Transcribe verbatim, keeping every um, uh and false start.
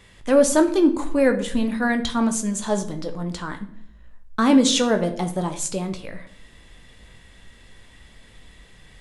There was something queer between her and Thomason's husband at one time. I am as sure of it as that I stand here.